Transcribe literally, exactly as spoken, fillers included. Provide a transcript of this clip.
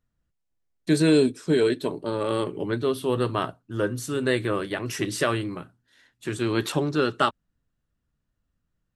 就是会有一种呃，我们都说的嘛，人是那个羊群效应嘛，就是会冲着大。